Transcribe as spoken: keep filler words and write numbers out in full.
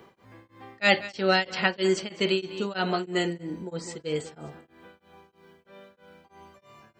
까치와 작은 새들이 쪼아먹는 모습에서